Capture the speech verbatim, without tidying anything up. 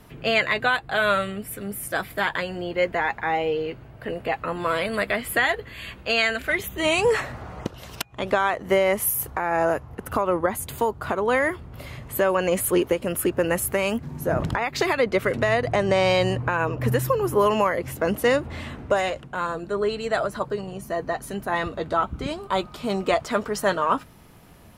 And I got um, some stuff that I needed that I couldn't get online, like I said. And the first thing, I got this, uh, it's called a restful cuddler. So when they sleep, they can sleep in this thing. So I actually had a different bed, and then, um, cause this one was a little more expensive, but um, the lady that was helping me said that since I'm adopting, I can get ten percent off.